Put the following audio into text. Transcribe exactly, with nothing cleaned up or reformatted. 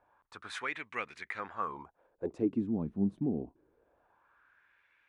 to persuade her brother to come home and take his wife once more.